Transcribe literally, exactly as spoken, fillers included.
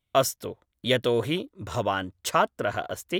अस्तु, यतोहि भवान् छात्रः अस्ति।